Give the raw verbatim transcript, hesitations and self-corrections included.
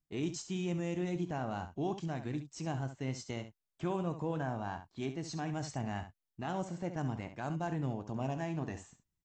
エイチティーエムエル エディターは大きなグリッチが発生して、今日のコーナーは消えてしまいましたが、直させたまで頑張るのを止まらないのです。